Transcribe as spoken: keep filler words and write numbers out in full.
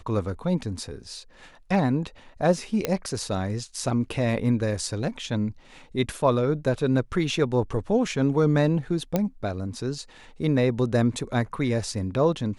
of acquaintances, and, as he exercised some care in their selection, it followed that an appreciable proportion were men whose bank balances enabled them to acquiesce indulgently